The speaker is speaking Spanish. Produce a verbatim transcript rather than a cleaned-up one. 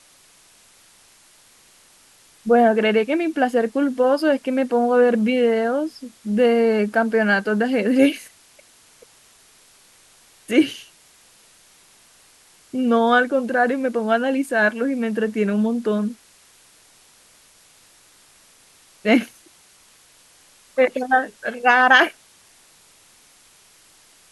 Bueno, creeré que mi placer culposo es que me pongo a ver videos de campeonatos de ajedrez. Sí, no, al contrario, me pongo a analizarlos y me entretiene un montón. Es rara.